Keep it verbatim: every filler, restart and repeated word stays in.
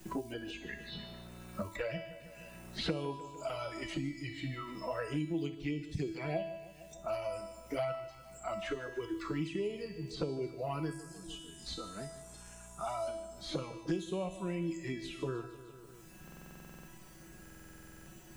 Ministries. Okay? So uh, if you if you are able to give to that, uh, God, I'm sure, would appreciate it, and so would wanted the ministries. All right? Uh, so this offering is for